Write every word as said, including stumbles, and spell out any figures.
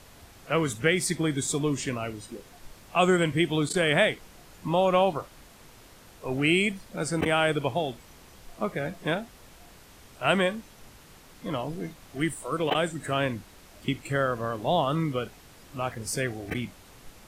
That was basically the solution I was given. Other than people who say, hey, mow it over. A weed? That's in the eye of the beholder. Okay, yeah. I'm in. You know, we, we fertilize, we try and keep care of our lawn, but I'm not going to say we're weed